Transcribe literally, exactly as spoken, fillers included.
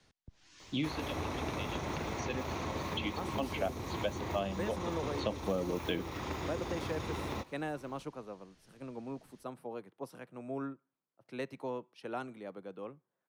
User documentation is considered to constitute a contract specifying what the software will do. אולי ב-תשע אפס כן היה איזה משהו כזה, אבל שיחקנו גם מול קבוצה מפורקת. פה שיחקנו מול אתלטיקו של אנגליה בגדול.